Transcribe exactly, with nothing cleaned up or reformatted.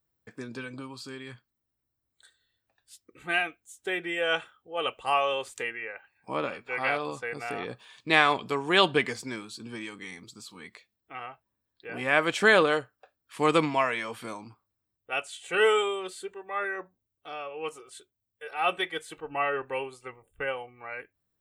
Back then, didn't Google Stadia. Man, Stadia, what a pile of Stadia. What a pile of Stadia. Now, the real biggest news in video games this week. Uh-huh. Yeah. We have a trailer for the Mario film. That's true. Super Mario, uh, what was it? I don't think it's Super Mario Bros. The film, right?